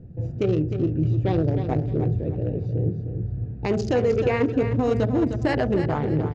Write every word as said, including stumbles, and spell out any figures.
states would be strangled by too much regulation. And so they began to oppose a whole set of environments